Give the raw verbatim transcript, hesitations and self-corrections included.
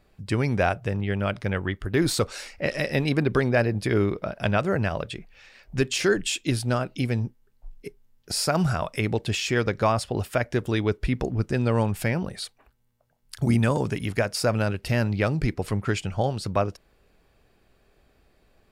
doing that, then you're not going to reproduce. So, and, and even to bring that into another analogy, the church is not even somehow able to share the gospel effectively with people within their own families. We know that you've got seven out of ten young people from Christian homes. By the